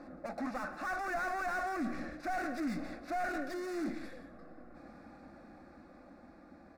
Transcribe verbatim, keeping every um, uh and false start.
O kurwa, hamuj, hamuj, hamuj! Ferdzi! Ferdzi!